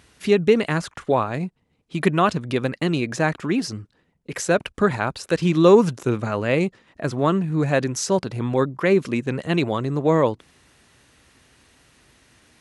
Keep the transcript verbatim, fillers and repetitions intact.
If he had been asked why, he could not have given any exact reason, except perhaps that he loathed the valet as one who had insulted him more gravely than anyone in the world.